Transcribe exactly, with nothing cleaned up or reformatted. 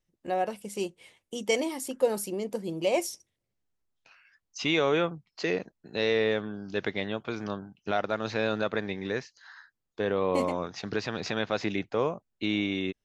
La verdad es que sí. ¿Y tenés así conocimientos de inglés? Sí, obvio, sí. Eh, de pequeño, pues no, la verdad no sé de dónde aprendí inglés, pero siempre se me, se me facilitó